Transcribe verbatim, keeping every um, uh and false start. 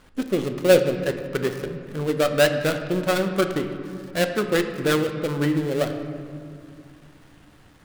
This was a pleasant expedition, and we got back just in time for tea, after which there was some reading aloud.